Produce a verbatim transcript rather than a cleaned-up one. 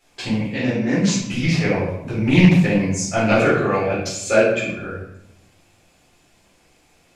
in immense detail the mean things another girl had said to her.